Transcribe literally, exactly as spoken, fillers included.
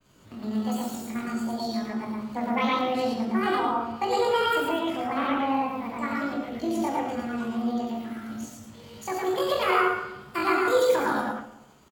Just constantly, you know, the, the writers in the Bible, but even that's a very collaborative document produced over time in many different